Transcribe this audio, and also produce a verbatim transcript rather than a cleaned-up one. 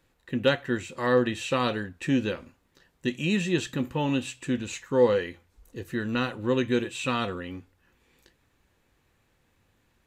conductors already soldered to them. The easiest components to destroy, if you're not really good at soldering,